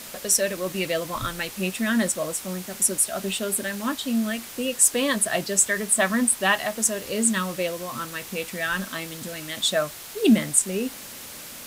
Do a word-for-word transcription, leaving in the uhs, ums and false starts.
episode. It will be available on my Patreon, as well as full-length episodes to other shows that I'm watching, like The Expanse. I just started Severance. That episode is now available on my Patreon. I'm enjoying that show immensely.